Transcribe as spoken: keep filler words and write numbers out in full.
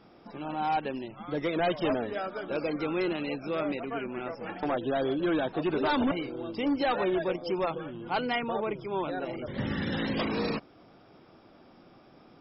Sunana Adam ne. Daga ina kenan? Daga Jamaina ne zuwa Maiduguri muna so. Kuma gida ne yau ya kaji da samu. Tun ja ban yi barci ba. Har na yi mafarki ma wallahi.